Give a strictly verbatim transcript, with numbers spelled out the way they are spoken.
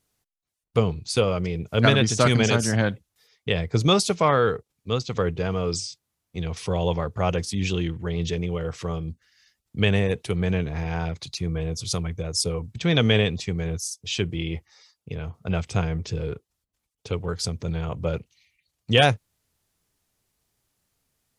Boom. So I mean, a minute to two minutes. Your head. Yeah, because most of our most of our demos, you know, for all of our products usually range anywhere from minute to a minute and a half to two minutes or something like that. So between a minute and two minutes should be, you know, enough time to to work something out. But yeah.